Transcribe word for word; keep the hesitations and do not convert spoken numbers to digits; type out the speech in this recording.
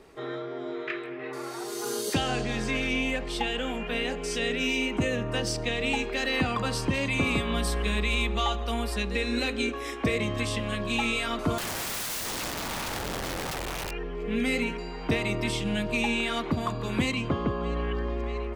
कागजी अक्षरों पे अक्सरी दिल तस्करी करे और बस तेरी मस्करी बातों से दिल लगी तेरी तृष्णगी आंखों मेरी तेरी तृष्णगी आंखों को मेरी